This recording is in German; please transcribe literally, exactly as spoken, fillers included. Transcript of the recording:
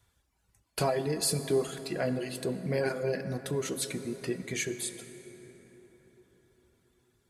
Teile sind durch die Einrichtung mehrerer Naturschutzgebiete geschützt.